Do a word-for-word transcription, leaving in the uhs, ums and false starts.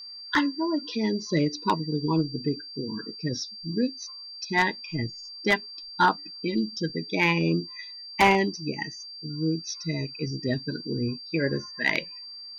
I really can say it's probably one of the big four because Roots Tech has stepped up into the game, and yes, Roots Tech is definitely here to stay.